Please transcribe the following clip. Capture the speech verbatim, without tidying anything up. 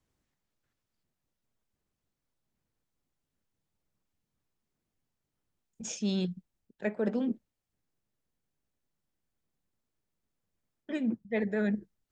Sí, recuerdo un, perdón.